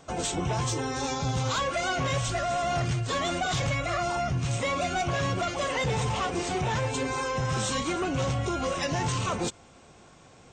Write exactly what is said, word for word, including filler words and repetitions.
አመስግኑላችሁ زي ما نطبر علاج حبس